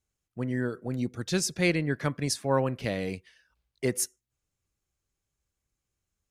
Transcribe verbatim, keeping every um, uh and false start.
when you're, when you participate in your company's four oh one k, it's